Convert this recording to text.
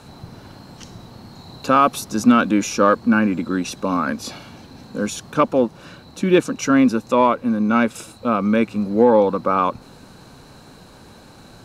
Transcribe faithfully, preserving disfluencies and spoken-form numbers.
Tops does not do sharp ninety degree spines. There's a couple, two different trains of thought in the knife uh, making world about